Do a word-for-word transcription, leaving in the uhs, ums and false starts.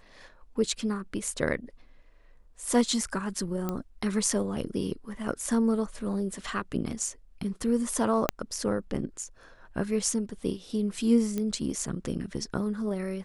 which cannot be stirred. Such is God's will, ever so lightly, without some little thrillings of happiness, and through the subtle absorbance of your sympathy, he infuses into you something of his own hilarious